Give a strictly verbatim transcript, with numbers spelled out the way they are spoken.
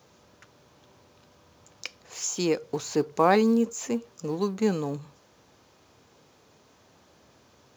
все усыпальницы глубину